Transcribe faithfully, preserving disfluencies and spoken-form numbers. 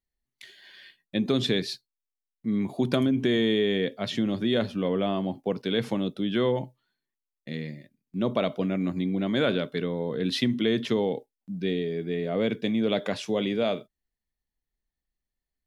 Entonces, justamente hace unos días lo hablábamos por teléfono tú y yo, eh, no para ponernos ninguna medalla, pero el simple hecho de, de haber tenido la casualidad